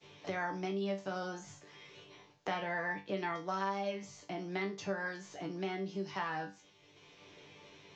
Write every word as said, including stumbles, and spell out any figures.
There are many of those that are in our lives, and mentors and men who have